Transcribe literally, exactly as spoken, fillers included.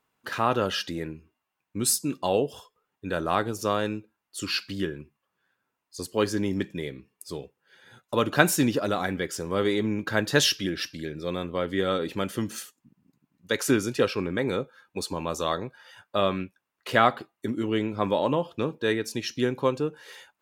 Kader stehen, müssten auch in der Lage sein, zu spielen. Sonst brauche ich sie nicht mitnehmen. So. Aber du kannst sie nicht alle einwechseln, weil wir eben kein Testspiel spielen, sondern weil wir, ich meine, fünf Wechsel sind ja schon eine Menge, muss man mal sagen. Ähm, Kerk im Übrigen haben wir auch noch, ne, der jetzt nicht spielen konnte.